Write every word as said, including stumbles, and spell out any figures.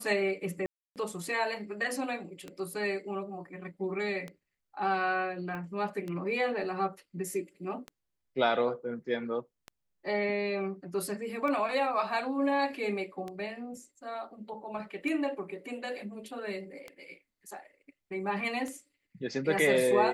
este, sociales, de eso no hay mucho. Entonces uno como que recurre a las nuevas tecnologías de las apps de citas, ¿no? Claro, te entiendo. Eh, entonces dije, bueno, voy a bajar una que me convenza un poco más que Tinder, porque Tinder es mucho de, de, de, o sea, de imágenes. Yo siento que